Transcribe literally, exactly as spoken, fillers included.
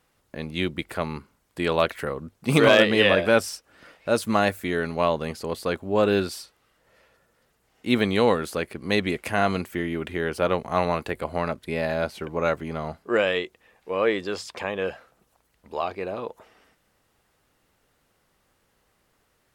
and you become the electrode. You know right, what I mean? Yeah. Like that's that's my fear in welding. So it's like, what is even yours? Like maybe a common fear you would hear is I don't I don't want to take a horn up the ass or whatever, you know. Right. Well, you just kind of block it out.